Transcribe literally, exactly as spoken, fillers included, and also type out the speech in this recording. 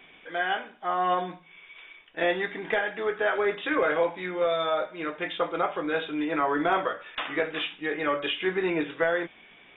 man. Um, and you can kind of do it that way too. I hope you uh, you know pick something up from this. And you know, remember, you got to you know distributing is very